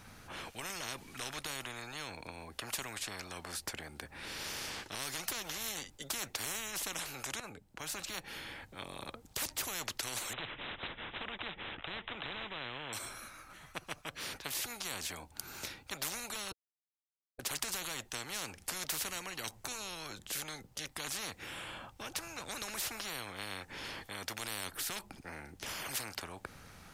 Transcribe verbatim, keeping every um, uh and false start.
오늘 라, 러브 다이어리는요, 어, 김철웅 씨의 러브 스토리인데, 어, 그러니까 이, 이게 될 사람들은 벌써 이렇게, 어, 태초에부터 서로 이렇게 되게끔 되나봐요. 참 신기하죠. 그러니까 누군가 절대자가 있다면 그 두 사람을 엮어주는 게까지 어, 좀, 어, 너무 신기해요. 예. 예, 두 분의 약속, 음, 평생토록